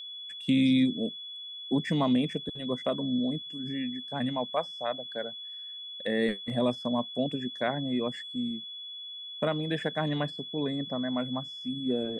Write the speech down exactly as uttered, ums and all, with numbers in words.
Que ultimamente eu tenho gostado muito de, de carne mal passada, cara. É, em relação a pontos de carne, eu acho que para mim deixa a carne mais suculenta, né, mais macia,